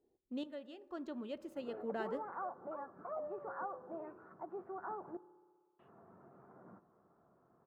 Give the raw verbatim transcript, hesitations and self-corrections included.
நீங்கள் ஏன் கொஞ்சம் முயற்சி செய்யக்கூடாது?